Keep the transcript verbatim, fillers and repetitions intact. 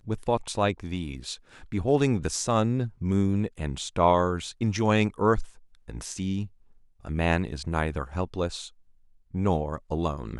with thoughts like these, beholding the sun, moon, and stars, enjoying earth and sea, a man is neither helpless nor alone.